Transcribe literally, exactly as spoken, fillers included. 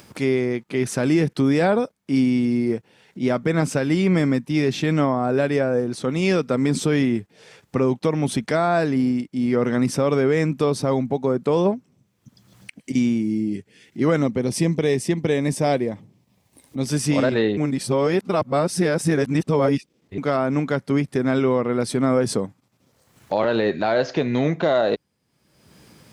que, que salí de estudiar y, y apenas salí me metí de lleno al área del sonido. También soy productor musical y, y organizador de eventos, hago un poco de todo. Y, y bueno, pero siempre, siempre en esa área. No sé si un base hace nunca, nunca estuviste en algo relacionado a eso. Órale, la verdad es que nunca